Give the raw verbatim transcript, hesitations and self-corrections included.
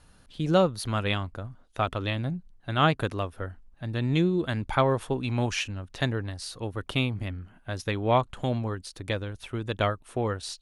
He loves Maryanka, thought Olenin, and I could love her. And a new and powerful emotion of tenderness overcame him as they walked homewards together through the dark forest.